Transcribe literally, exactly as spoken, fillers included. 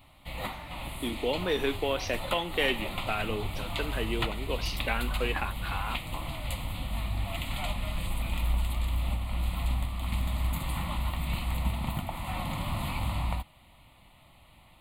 如果未去過石崗嘅元大路，就真係要揾個時間去行下。